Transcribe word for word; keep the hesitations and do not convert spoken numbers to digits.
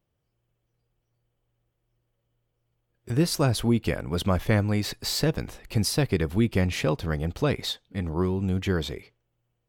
This last weekend was my family's seventh consecutive weekend sheltering in place in rural New Jersey.